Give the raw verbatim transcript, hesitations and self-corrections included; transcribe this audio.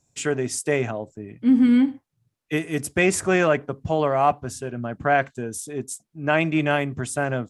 sure they stay healthy. Mm-hmm. It, it's basically like the polar opposite in my practice. It's ninety-nine percent of